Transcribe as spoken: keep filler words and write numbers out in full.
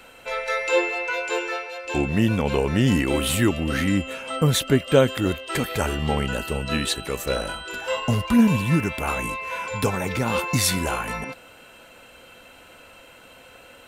Aux mines endormies et aux yeux rougis, un spectacle totalement inattendu s'est offert. En plein milieu de Paris, dans la gare Easy Line,